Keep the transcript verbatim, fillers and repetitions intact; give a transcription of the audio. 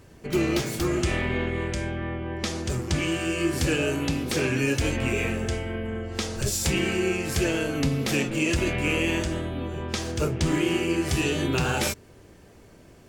Good food, a reason to live again, a season to give again, a breeze in my